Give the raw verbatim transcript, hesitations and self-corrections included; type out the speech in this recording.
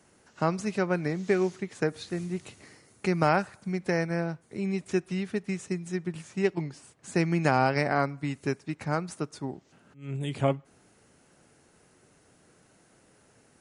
haben sich aber nebenberuflich selbstständig gemacht mit einer Initiative, die Sensibilisierungsseminare anbietet. Wie kam es dazu? Ich habe